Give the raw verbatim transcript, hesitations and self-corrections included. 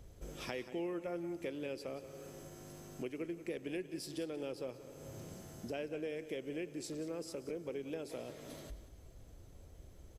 हायकोर्टान केल्लें आसा. म्हजे कडेन कॅबिनेट डिसिजन हांगा आसा. जाय जाल्यार कॅबिनेट डिसिजनां सगळें बरयल्लें आसा.